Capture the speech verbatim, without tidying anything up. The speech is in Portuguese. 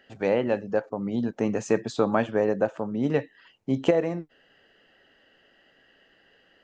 velha ali da família, tende a ser a pessoa mais velha da família, e querendo